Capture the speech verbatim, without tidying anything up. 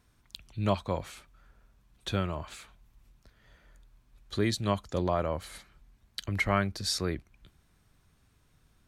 Knock off. Turn off. Please knock the light off. I'm trying to sleep.